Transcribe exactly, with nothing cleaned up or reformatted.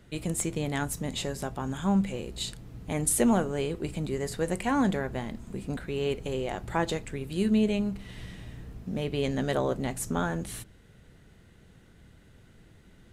You can see the announcement shows up on the home page. And similarly, we can do this with a calendar event. We can create a, a project review meeting, maybe in the middle of next month.